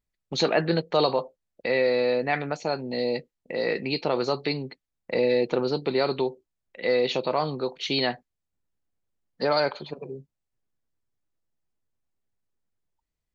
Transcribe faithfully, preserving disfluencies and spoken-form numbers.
مسابقات بين الطلبه. آه، نعمل مثلا آه، آه، نجيب ترابيزات بينج، آه، ترابيزات بلياردو، آه، شطرنج، كوتشينه. ايه رايك في الفكره دي؟